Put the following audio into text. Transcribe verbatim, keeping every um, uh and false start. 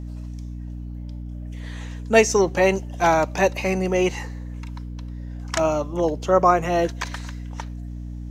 Nice little pen, uh, pet handy made uh, little turbine head.